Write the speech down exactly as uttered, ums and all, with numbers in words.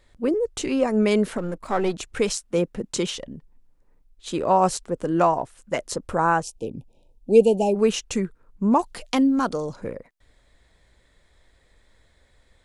When the two young men from the college pressed their petition, she asked with a laugh that surprised them whether they wished to mock and muddle her.